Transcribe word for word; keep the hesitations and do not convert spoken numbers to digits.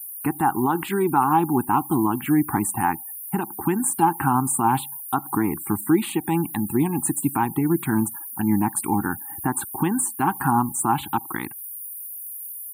Get that luxury vibe without the luxury price tag. Hit up quince.com slash upgrade for free shipping and three sixty-five day returns on your next order. That's quince.com slash upgrade.